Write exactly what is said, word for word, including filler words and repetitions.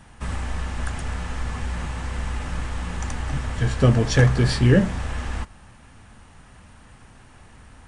Just double check this here.